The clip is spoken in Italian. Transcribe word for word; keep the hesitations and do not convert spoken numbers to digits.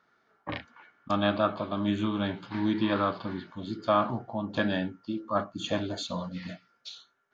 Non è adatta alla misura in fluidi ad alta viscosità o contenenti particelle solide.